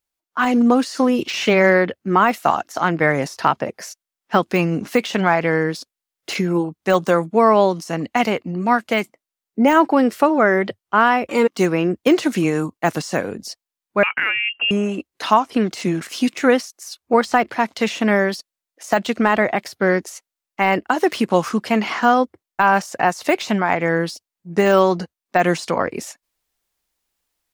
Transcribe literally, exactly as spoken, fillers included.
I mostly shared my thoughts on various topics, helping fiction writers to build their worlds and edit and market. Now going forward, I am doing interview episodes where I'm talking to futurists, foresight practitioners, subject matter experts, and other people who can help us as fiction writers build better stories.